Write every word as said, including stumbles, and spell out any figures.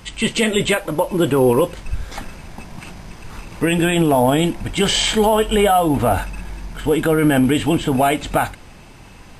Just gently jack the bottom of the door up, bring her in line, but just slightly over, because what you've got to remember is once the weight's back,